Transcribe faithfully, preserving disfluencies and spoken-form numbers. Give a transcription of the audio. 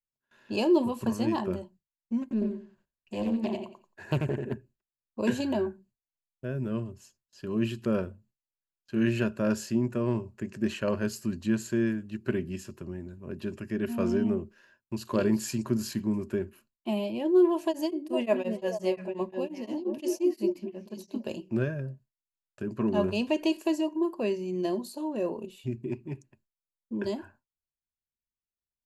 E eu não vou fazer Aproveitar. nada. Hum, eu não nego. Hoje não. É, não. Se hoje tá, se hoje já tá assim, então tem que deixar o resto do dia ser de preguiça também, né? Não adianta querer fazer no, uns É, quarenta e isso. cinco do segundo tempo. É, eu não vou fazer, tu já vai fazer alguma coisa? Eu não preciso, entendeu? Tá tudo bem. Né? Não tem problema. Alguém vai ter que fazer alguma coisa, e não sou eu hoje, né?